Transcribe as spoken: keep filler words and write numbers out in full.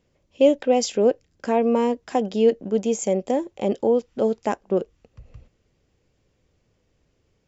Hillcrest Road Karma Kagyud Buddhist Centre and Old Toh Tuck Road